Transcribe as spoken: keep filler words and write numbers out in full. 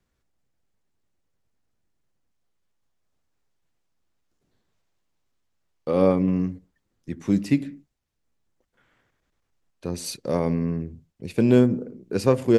Ähm, die Politik, das, ähm, ich finde, es war früher